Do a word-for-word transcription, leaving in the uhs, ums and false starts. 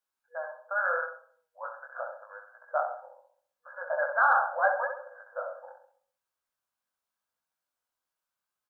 And third, was the customer successful? And if not, why weren't you successful?